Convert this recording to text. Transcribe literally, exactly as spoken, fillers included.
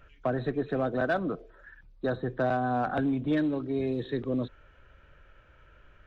parece que se va aclarando. Ya se está admitiendo que se conoce